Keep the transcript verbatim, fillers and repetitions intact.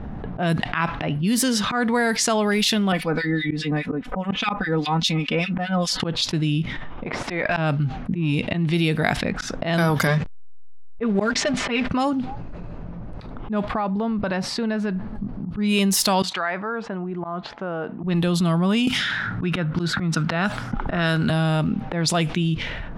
an app that uses hardware acceleration, like whether you're using like, like Photoshop or you're launching a game, then it'll switch to the exter- um, the NVIDIA graphics. And oh, okay. It works in safe mode, no problem. But as soon as it reinstalls drivers and we launch the Windows normally, we get blue screens of death. And um, there's like the